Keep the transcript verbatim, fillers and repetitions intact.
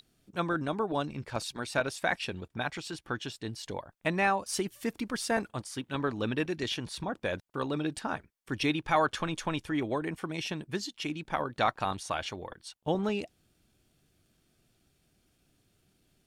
number number one in customer satisfaction with mattresses purchased in-store. And now, save fifty percent on Sleep Number limited edition smart bed for a limited time. For J D Power twenty twenty-three award information, visit j d power dot com slash awards. Only